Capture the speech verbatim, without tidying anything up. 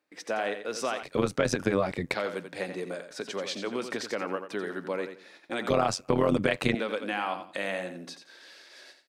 next day. It's like, it was basically like a COVID pandemic situation. It was just going to rip through everybody. And it got us, but we're on the back end of it now. And